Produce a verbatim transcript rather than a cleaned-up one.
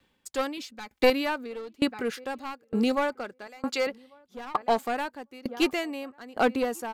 Astonish bacteria विरोधी पृष्ठभाग निवळ करतल्यांचेर ह्या ऑफरा खातीर कितें नेम आनी अटी आसा?